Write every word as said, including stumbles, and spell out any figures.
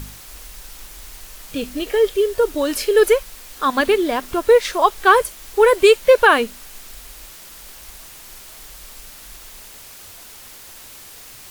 Technical team তো বলছিল যে আমাদের ল্যাপটপের সব কাজ ওরা দেখতে পায়।